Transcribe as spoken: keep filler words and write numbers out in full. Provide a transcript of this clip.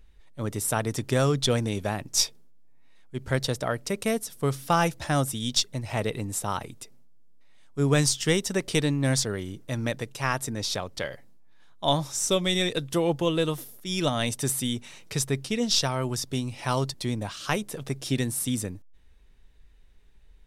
and we decided to go join the event. We purchased our tickets for five pounds each and headed inside. We went straight to the kitten nursery and met the cats in the shelter. Oh, so many adorable little felines to see because the kitten shower was being held during the height of the kitten season.